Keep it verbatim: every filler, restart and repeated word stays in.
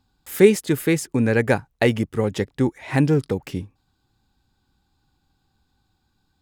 Face two face ꯎꯟꯅꯔꯒ ꯑꯩꯒꯤ ꯄ꯭ꯔꯣꯖꯦꯛꯇꯨ handle ꯇꯧꯈꯤ꯫